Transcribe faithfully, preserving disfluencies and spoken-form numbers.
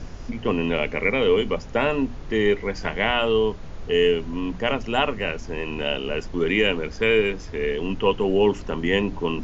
Con la carrera de hoy bastante rezagado, eh, caras largas en la, la escudería de Mercedes, eh, un Toto Wolff también con